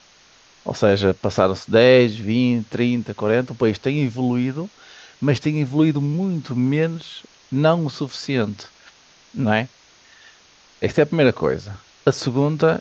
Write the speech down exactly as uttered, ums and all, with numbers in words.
Ou seja, passaram-se dez, vinte, trinta, quarenta, o país tem evoluído, mas tem evoluído muito menos, não o suficiente, não é? Esta é a primeira coisa. A segunda